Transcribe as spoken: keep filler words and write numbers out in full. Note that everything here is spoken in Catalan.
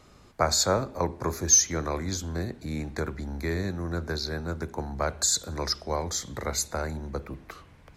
Passà al professionalisme i intervingué en una desena de combats en els quals restà imbatut.